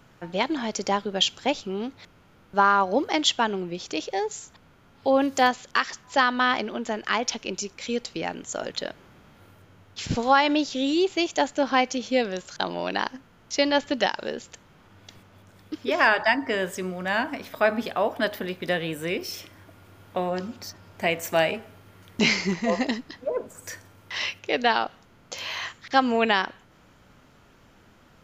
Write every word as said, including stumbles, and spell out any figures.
Wir werden heute darüber sprechen, warum Entspannung wichtig ist und dass achtsamer in unseren Alltag integriert werden sollte. Ich freue mich riesig, dass du heute hier bist, Ramona. Schön, dass du da bist. Ja, danke, Simona. Ich freue mich auch natürlich wieder riesig. Und Teil zwei. Jetzt. Genau. Ramona,